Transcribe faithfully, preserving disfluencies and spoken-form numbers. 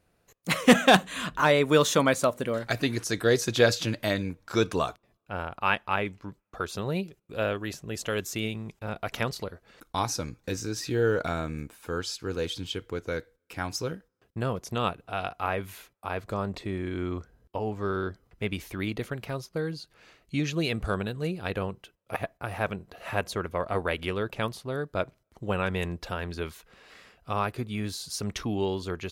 I will show myself the door. I think it's a great suggestion, and good luck. Uh, I, I personally uh, recently started seeing uh, a counselor. Awesome. Is this your um, first relationship with a counselor? No, it's not. Uh, I've I've gone to over maybe three different counselors, usually impermanently. I don't. I, ha- I haven't had sort of a, a regular counselor, but when I'm in times of, uh, I could use some tools or just